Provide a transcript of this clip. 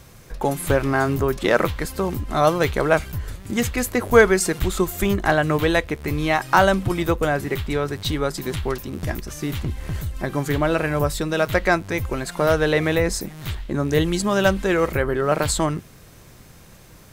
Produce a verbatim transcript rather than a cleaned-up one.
con Fernando Hierro, que esto ha dado de qué hablar. Y es que este jueves se puso fin a la novela que tenía Alan Pulido con las directivas de Chivas y de Sporting Kansas City, al confirmar la renovación del atacante con la escuadra de la M L S, en donde el mismo delantero reveló la razón